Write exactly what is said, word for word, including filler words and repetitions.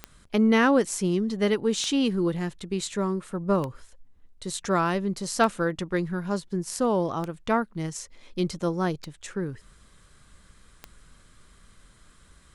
And now it seemed that it was she who would have to be strong for both, to strive and to suffer to bring her husband's soul out of darkness into the light of truth.